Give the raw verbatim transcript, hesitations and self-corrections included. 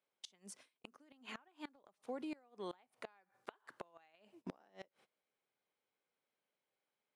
including how to handle a forty-year-old lifeguard fuckboy. What?